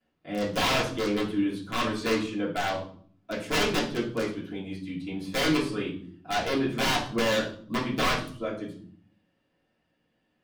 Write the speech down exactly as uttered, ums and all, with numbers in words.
And Dallas getting into this conversation about a trade that took place between these two teams, famously uh, in the draft where Luka Doncic was selected